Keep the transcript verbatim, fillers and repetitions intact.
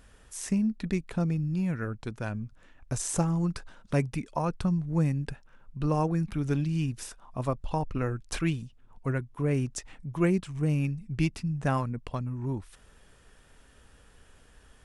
seemed to be coming nearer to them, a sound like the autumn wind blowing through the leaves of a poplar tree, or a great, great rain beating down upon a roof.